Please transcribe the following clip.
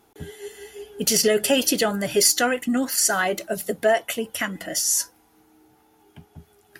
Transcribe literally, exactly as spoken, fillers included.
It is located on the historic north side of the Berkeley campus.